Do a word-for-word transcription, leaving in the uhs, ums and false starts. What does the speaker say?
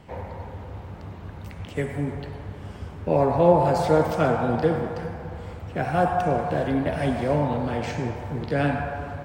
که بود. بارها حضرت فرموده بودند که حتی در این ایام مشهود بودن